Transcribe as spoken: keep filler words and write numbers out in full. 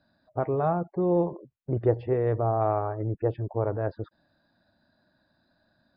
Parlato, mi piaceva e mi piace ancora adesso